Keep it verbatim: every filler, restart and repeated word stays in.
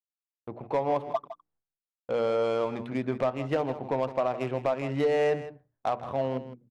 Donc on commence par, euh, on est tous les deux parisiens, donc on commence par la région parisienne. Après, on